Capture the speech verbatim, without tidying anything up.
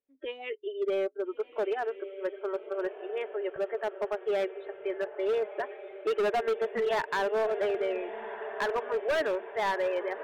y de productos coreanos, que son los mejores en eso. Yo creo que tampoco aquí hay muchas tiendas de esta, y creo también que sería algo de, de algo muy bueno, o sea, de, de